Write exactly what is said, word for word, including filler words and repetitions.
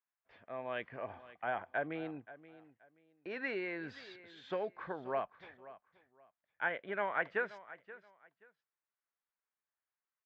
I'm like, oh, I, I mean, it is so corrupt. I, you know, I just,